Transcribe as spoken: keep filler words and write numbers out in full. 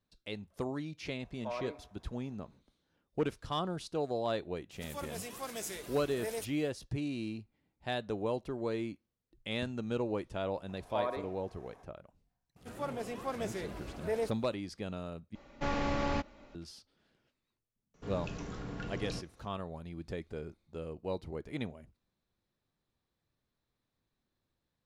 and three championships between them. What if Conor's still the lightweight champion? What if G S P had the welterweight and the middleweight title, and they fight for the welterweight title? Somebody's gonna be well. I guess if Conor won, he would take the the welterweight. Anyway.